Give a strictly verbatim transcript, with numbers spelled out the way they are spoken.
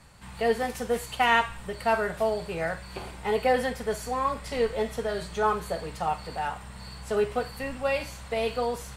goes into this cap, the covered hole here, and it goes into this long tube into those drums that we talked about. So we put food waste, bagels,